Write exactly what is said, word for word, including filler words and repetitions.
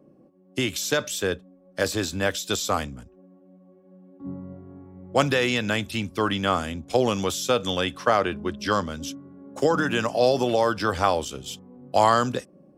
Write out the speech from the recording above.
He accepts it as his next assignment. One day in nineteen thirty-nine, Poland was suddenly crowded with Germans, quartered in all the larger houses, armed